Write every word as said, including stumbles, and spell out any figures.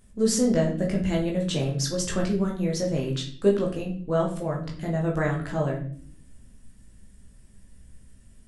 Lucinda, the companion of James, was twenty-one years of age, good-looking, well-formed, and of a brown color.